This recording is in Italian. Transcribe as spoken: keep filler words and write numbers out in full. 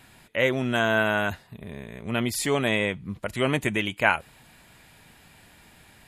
È una, eh, una missione particolarmente delicata.